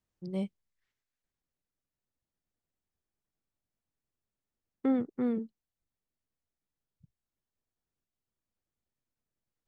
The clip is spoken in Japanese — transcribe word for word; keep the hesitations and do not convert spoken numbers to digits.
ね。うんうん。